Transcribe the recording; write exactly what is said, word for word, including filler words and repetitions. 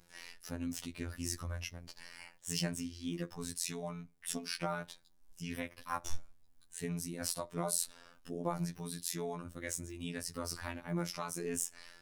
vernünftige Risikomanagement. Sichern Sie jede Position zum Start direkt ab. Finden Sie Ihr Stop-Loss, beobachten Sie Positionen und vergessen Sie nie, dass die Börse keine Einbahnstraße ist.